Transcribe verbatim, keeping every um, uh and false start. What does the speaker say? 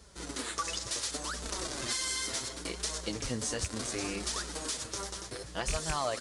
inconsistency. And I somehow like